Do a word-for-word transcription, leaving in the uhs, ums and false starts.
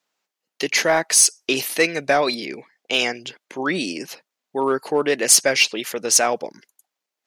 The tracks "A Thing About You" and "Breathe" were recorded especially for this album.